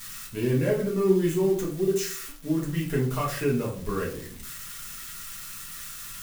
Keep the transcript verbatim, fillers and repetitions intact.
the inevitable result of which would be concussion of brains.